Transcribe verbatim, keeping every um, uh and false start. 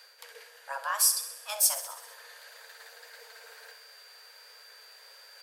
Robust and simple.